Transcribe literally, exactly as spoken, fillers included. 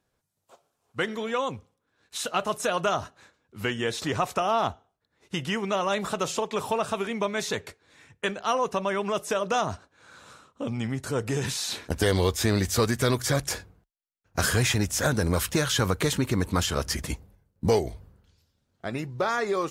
בן גוריון, שעת הצעדה, ויש לי הפתעה. הגיעו נעליים חדשות לכל החברים במשק. אנעל אותם היום לצעדה. אני מתרגש. אתם רוצים לצעוד איתנו קצת? אחרי שנצעד, אני מבטיח שאבקש מכם את מה שרציתי. בואו. אני בא, יוש.